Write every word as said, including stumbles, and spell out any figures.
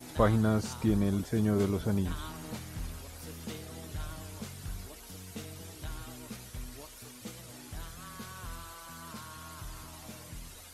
páginas tiene El Señor de los Anillos?